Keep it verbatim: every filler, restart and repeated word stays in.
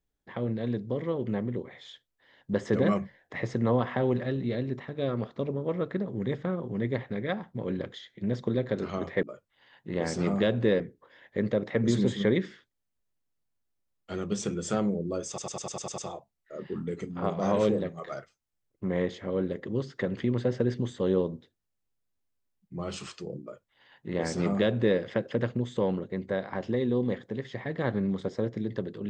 نحاول نقلد بره وبنعمله وحش. بس ده تمام. تحس ان هو حاول قال يقلد حاجه محترمه بره كده ونفع ونجح نجاح ما اقولكش، الناس كلها كانت ها بتحبه. لا، بس يعني ها بجد. انت بتحب اسمه يوسف شنو؟ الشريف؟ انا بس اللي سامع والله صعب, صعب, صعب, صعب, صعب. اقول لك انه ه- بعرفه هقول ولا ما لك. بعرف. ماشي هقول لك، بص كان في مسلسل اسمه الصياد. ما شفته والله. بس يعني ها بجد فات- فاتك نص عمرك، انت هتلاقي اللي هو ما يختلفش حاجه عن المسلسلات اللي انت بتقول